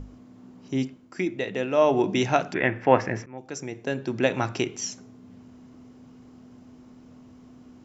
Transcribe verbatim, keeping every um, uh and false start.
He quipped that the law would be hard to enforce and smokers may turn to black markets